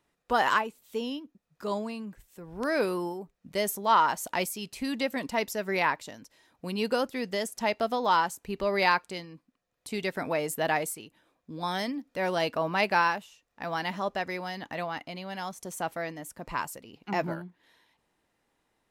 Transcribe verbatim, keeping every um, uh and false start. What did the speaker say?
But I think going through this loss, I see two different types of reactions. When you go through this type of a loss, people react in two different ways that I see. One, they're like, oh my gosh, I want to help everyone. I don't want anyone else to suffer in this capacity, mm-hmm. ever.